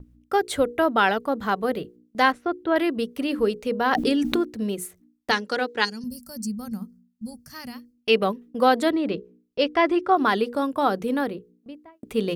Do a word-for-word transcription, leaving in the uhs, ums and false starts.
ଏକ ଛୋଟ ବାଳକ ଭାବରେ ଦାସତ୍ୱରେ ବିକ୍ରି ହୋଇଥିବା ଇଲତୁତମିଶ ତାଙ୍କର ପ୍ରାରମ୍ଭିକ ଜୀବନ ବୁଖାରା ଏବଂ ଗଜନୀରେ ଏକାଧିକ ମାଲିକଙ୍କ ଅଧୀନରେ ବିତାଇଥିଲେ ।